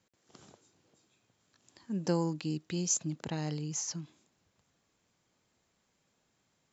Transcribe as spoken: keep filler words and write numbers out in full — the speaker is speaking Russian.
долгие песни про алису